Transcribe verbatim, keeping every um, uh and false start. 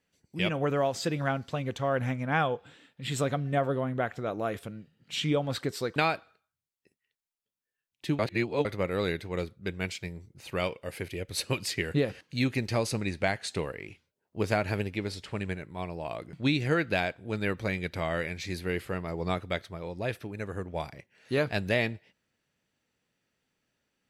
yep. you know, where they're all sitting around playing guitar and hanging out. And she's like, I'm never going back to that life. And she almost gets like, not to what we talked about earlier, to what I've been mentioning throughout our fifty episodes here. Yeah. You can tell somebody's backstory without having to give us a twenty minute monologue. We heard that when they were playing guitar, and she's very firm, I will not go back to my old life, but we never heard why. Yeah. And then